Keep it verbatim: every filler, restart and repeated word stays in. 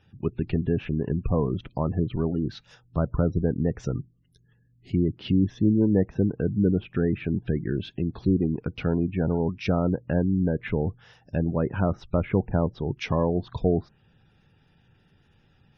with the condition imposed on his release by President Nixon. He accused senior Nixon administration figures, including Attorney General John N. Mitchell and White House Special Counsel Charles Colson,